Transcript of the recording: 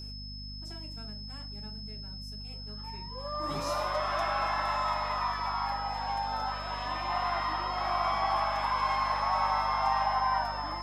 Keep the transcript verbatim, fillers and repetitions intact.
화정이 들어간다. 여러분들 마음속에 노크.